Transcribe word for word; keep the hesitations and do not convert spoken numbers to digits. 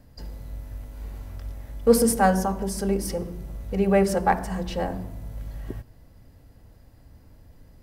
Lawson stands up and salutes him, then he waves her back to her chair.